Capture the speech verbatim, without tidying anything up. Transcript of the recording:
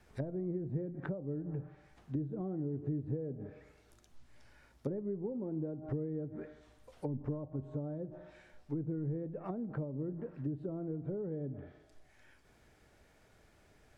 having his head covered, dishonoreth his head. But every woman that prayeth or prophesieth with her head uncovered dishonoreth her head.